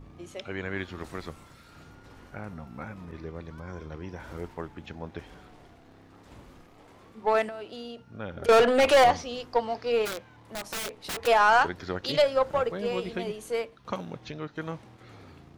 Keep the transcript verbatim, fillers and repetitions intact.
Dice. Ahí viene, viene su refuerzo. Ah, no mames, le vale madre la vida. A ver por el pinche monte. Bueno, y nah, yo me quedé así como que, no sé, choqueada. Y le digo por qué y me dice... ¿Cómo chingos que no?